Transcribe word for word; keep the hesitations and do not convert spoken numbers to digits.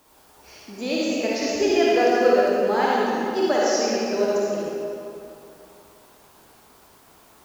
Дети, как шести лет, готовят маленькие и большие тортики.